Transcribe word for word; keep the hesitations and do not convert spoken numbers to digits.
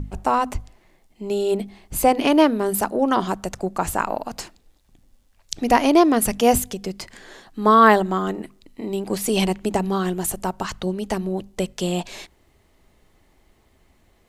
vertaat, niin sen enemmän sä unohdat, että kuka sä oot. Mitä enemmän sä keskityt maailmaan, niin kuin siihen, että mitä maailmassa tapahtuu, mitä muut tekee,